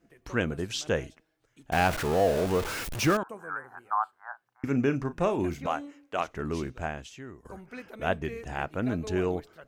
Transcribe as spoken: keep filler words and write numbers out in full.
primitive state. After all, the germ theory had not yet even been proposed by Doctor Louis Pasteur. That didn't happen until